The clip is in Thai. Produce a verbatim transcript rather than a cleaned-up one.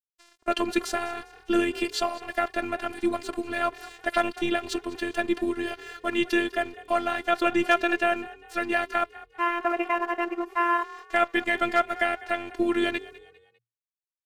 ประถมศึกษาเลยเขตสองนะครับท่านมาทำที่วังสะพุงแล้วแต่ครั้งที่หลังสุดผมเจอท่านที่ภูเรือวันนี้เจอกันออนไลน์ครับสวัสดีครับท่านอาจารย์สัญญาครับสวัสดีครับอาจารย์พิมุตตาครับเป็นไงบ้างครับอากาศทางภูเรือนี่